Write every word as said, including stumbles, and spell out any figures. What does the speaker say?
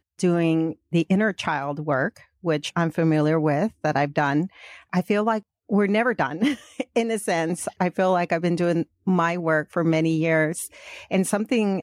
doing the inner child work, which I'm familiar with, that I've done, I feel like we're never done. In a sense, I feel like I've been doing my work for many years. And something